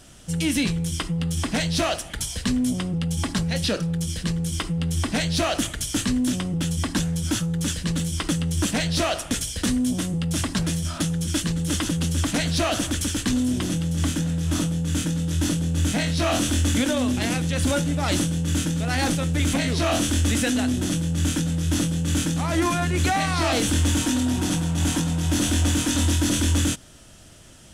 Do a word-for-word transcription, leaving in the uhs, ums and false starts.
Easy. Headshot. Headshot. Headshot. Headshot. Headshot. Headshot. You know, I have just one device, but I have something for Headshot. You. Listen that. Are you ready, guys? Headshot.